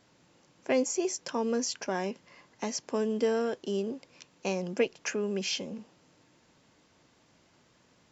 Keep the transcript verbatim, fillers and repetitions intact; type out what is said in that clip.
Francis Thomas Drive Asphodel Inn and Breakthrough Mission